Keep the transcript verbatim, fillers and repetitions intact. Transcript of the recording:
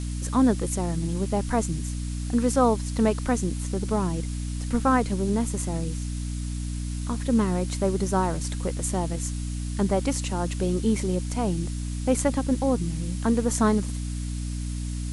honoured the ceremony with their presence and resolved to make presents to the bride to provide her with necessaries. After marriage they were desirous to quit the service, and their discharge being easily obtained, they set up an ordinary under the sign of the